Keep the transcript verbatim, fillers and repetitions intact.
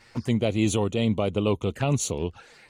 something that is ordained by the local council,